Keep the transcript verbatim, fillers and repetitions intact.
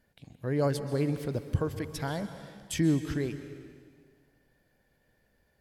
Or are you always waiting for the perfect time to create?